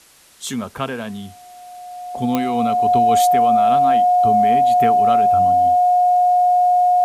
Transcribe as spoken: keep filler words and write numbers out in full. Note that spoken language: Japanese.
主が彼らに、このようなことをしてはならないと命じておられたのに、